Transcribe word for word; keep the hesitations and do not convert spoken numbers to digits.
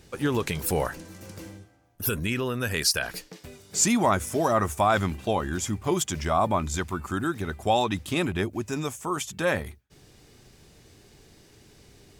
what you're looking for. The needle in the haystack. See why four out of five employers who post a job on ZipRecruiter get a quality candidate within the first day.